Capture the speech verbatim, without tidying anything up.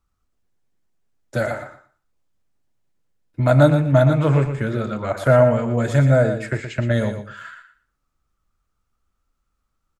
对，蛮能蛮能做出抉择的吧。虽然我我现在确实是没有，